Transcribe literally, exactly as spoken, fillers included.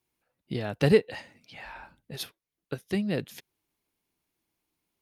Yeah, that it yeah, it's the thing that f